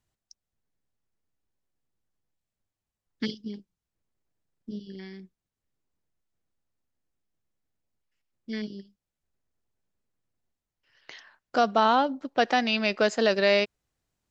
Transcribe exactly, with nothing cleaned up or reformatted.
हम्म हम्म हम्म। कबाब पता नहीं, मेरे को ऐसा लग रहा है